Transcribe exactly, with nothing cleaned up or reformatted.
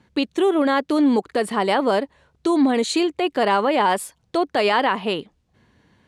पितृऋणातून मुक्त झाल्यावर तू म्हणशील ते करावयास तो तयार आहे.